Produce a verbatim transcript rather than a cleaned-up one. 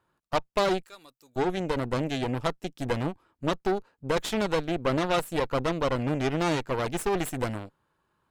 ಅಪ್ಪಾಯಿಕ ಮತ್ತು ಗೋವಿಂದನ ಭಂಗಿಯನ್ನು ಹತ್ತಿಕ್ಕಿದನು ಮತ್ತು ದಕ್ಷಿಣದಲ್ಲಿ ಬನವಾಸಿಯ ಕದಂಬರನ್ನು ನಿರ್ಣಾಯಕವಾಗಿ ಸೋಲಿಸಿದನು.